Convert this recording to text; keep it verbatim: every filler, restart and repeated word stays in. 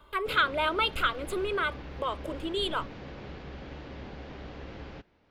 ฉันถามแล้วไม่ถามงั้นฉันไม่มาบอกคุณที่นี่หรอก